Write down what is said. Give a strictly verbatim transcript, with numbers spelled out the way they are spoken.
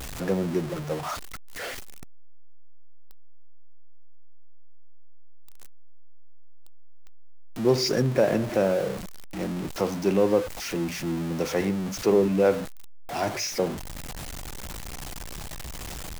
جامد جدا طبعا. بص انت انت يعني تفضيلاتك في في المدافعين في طرق اللعب عكس طب